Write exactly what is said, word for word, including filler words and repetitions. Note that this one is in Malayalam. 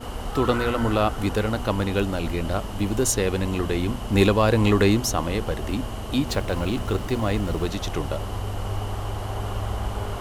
തുടനീളമുള്ള വിതരണ കമ്പനികൾ നൽകേണ്ട വിവിധ സേവനങ്ങളുടെയും നിലവാരങ്ങളുടെയും സമയപരിധി ഈ ചട്ടങ്ങളിൽ കൃത്യമായി നിർവചിച്ചിട്ടുണ്ട്.